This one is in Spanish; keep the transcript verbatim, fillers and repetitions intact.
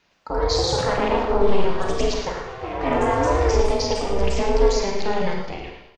Comenzó su carrera como mediocampista, pero gradualmente se convirtió en un centro delantero.